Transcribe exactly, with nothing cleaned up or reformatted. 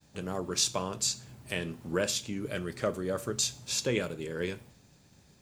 in our response and rescue and recovery efforts, stay out of the area.